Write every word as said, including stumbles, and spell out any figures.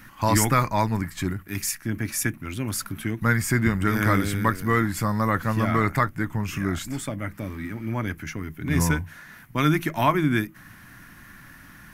Hasta yok, almadık içeri. Eksikliğini pek hissetmiyoruz ama sıkıntı yok. Ben hissediyorum canım ee, kardeşim. Bak böyle insanlar arkandan ya, böyle tak diye konuşurlar işte. Musa Berkdağ numara yapıyor, şov yapıyor. Neyse. No. Bana dedi ki abi dedi